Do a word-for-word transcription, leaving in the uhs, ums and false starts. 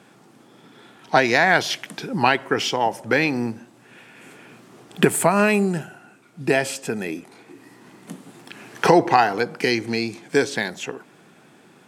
I asked Microsoft Bing, define destiny. Copilot gave me this answer.